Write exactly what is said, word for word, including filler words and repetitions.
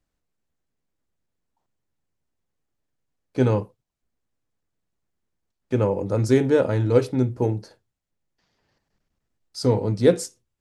Genau, genau. Und dann sehen wir einen leuchtenden Punkt. So, und jetzt